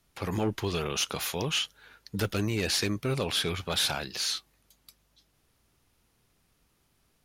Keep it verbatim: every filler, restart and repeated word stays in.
Per molt poderós que fos, depenia sempre dels seus vassalls.